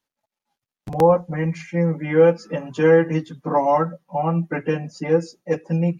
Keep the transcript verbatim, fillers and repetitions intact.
More mainstream viewers enjoyed his broad, unpretentious, ethnic